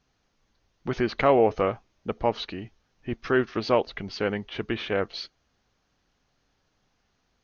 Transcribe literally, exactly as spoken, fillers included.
With his co-author, Knapovsky, he proved results concerning Chebyshev's.